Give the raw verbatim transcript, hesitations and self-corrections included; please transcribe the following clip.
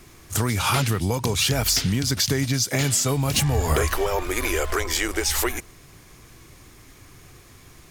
three hundred local chefs, music stages, and so much more. Bakewell Media brings you this free